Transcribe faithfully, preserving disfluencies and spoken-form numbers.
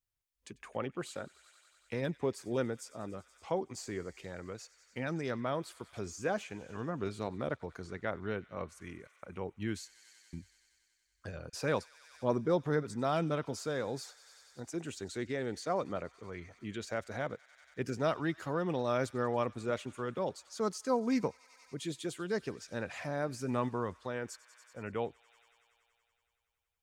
to twenty percent and puts limits on the potency of the cannabis and the amounts for possession. And remember, this is all medical because they got rid of the adult use uh, sales. While the bill prohibits non-medical sales, that's interesting. So you can't even sell it medically. You just have to have it. It does not recriminalize marijuana possession for adults. So it's still legal, which is just ridiculous. And it halves the number of plants an adult